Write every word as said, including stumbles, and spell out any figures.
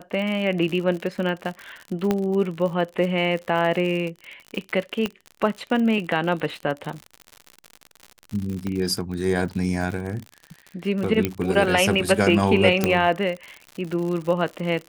हैं या D D one पे सुना था, दूर बहुत है तारे, एक करके एक बचपन में एक गाना बजता था। जी ऐसा मुझे याद नहीं आ रहा है। जी पर मुझे बिल्कुल पूरा अगर लाइन ऐसा नहीं, कुछ बस गाना एक ही होगा लाइन तो। याद है कि दूर बहुत है